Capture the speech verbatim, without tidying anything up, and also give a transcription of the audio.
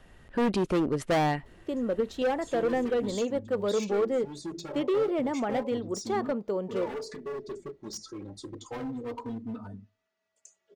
Who do you think was there? மகிழ்ச்சியான தருணங்கள் நினைவுக்கு வரும்போது திடீரென மனதில் உற்சாகம் தோன்றும்.